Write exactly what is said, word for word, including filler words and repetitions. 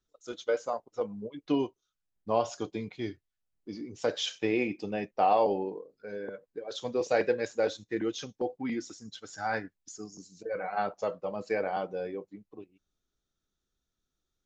Se eu tivesse uma coisa muito, nossa, que eu tenho que insatisfeito, né, e tal. É, eu acho que quando eu saí da minha cidade do interior tinha um pouco isso, assim, tipo assim, ai, preciso zerar, sabe, dar uma zerada. Aí eu vim pro Rio.